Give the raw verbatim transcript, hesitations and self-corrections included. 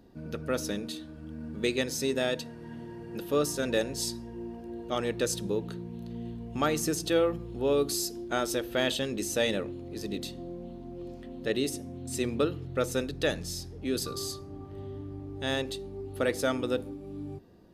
the present, we can see that in the first sentence on your textbook, my sister works as a fashion designer, isn't it? That is simple present tense uses. And for example, the